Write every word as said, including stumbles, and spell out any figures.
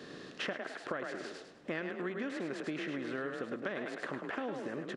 checks prices, and reducing the specie reserves of the banks compels them to